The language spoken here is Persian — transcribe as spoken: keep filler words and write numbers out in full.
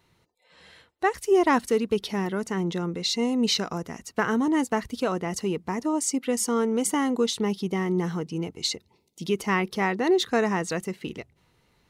وقتی یه رفتاری به کرات انجام بشه میشه عادت و امان از وقتی که عادتهای بد و آسیب رسان مثل انگشت مکیدن نهادینه بشه. دیگه ترک کردنش کار حضرت فیله.